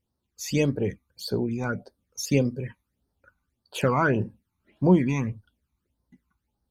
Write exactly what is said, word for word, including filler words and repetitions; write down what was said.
Siempre, seguridad, siempre. Chaval, muy bien.